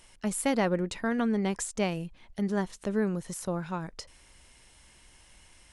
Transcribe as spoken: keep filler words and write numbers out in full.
I said I would return on the next day, and left the room with a sore heart.